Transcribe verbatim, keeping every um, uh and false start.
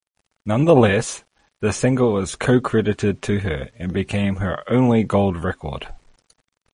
Nonetheless, the single was co-credited to her and became her only gold record.